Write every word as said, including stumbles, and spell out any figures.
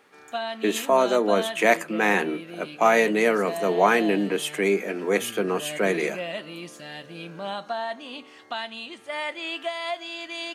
His father was Jack Mann, a pioneer of the wine industry in Western Australia.